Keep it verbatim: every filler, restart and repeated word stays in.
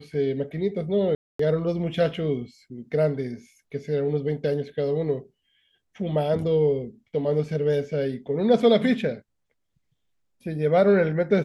eh, maquinitas, ¿no? Llegaron los muchachos grandes, que serán unos veinte años cada uno, fumando, tomando cerveza y con una sola ficha se llevaron el método